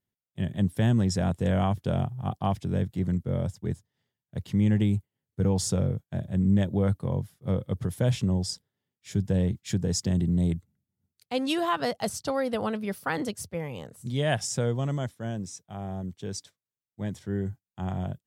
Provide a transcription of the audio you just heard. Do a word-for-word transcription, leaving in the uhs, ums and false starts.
you know, and families out there after uh, after they've given birth with a community, but also a, a network of, uh, of professionals should they should they stand in need. And you have a, a story that one of your friends experienced. Yeah, so one of my friends um, just went through uh,